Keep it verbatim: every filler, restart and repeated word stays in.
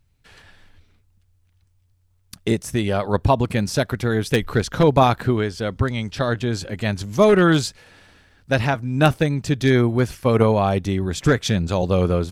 It's the uh, Republican Secretary of State Chris Kobach who is uh, bringing charges against voters that have nothing to do with photo I D restrictions, although those